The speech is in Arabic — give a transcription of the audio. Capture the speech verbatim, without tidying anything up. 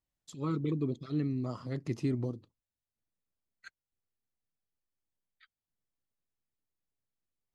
صغير برضه بتعلم حاجات كتير برضه.